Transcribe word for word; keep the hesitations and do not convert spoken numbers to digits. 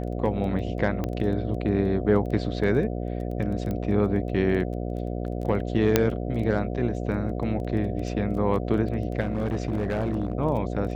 como mexicano, que es lo que veo que sucede, en el sentido de que cualquier migrante le están como que diciendo, tú eres mexicano, eres ilegal, y no, o sea,